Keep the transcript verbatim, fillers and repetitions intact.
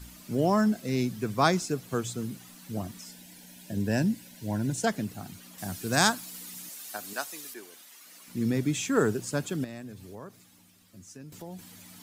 Warn a divisive person once, and then warn him a second time. After that, have nothing to do with it. You may be sure that such a man is warped and sinful